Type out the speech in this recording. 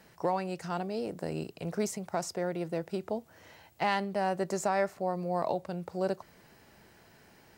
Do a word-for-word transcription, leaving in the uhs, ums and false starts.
growing economy, the increasing prosperity of their people, and uh, the desire for a more open political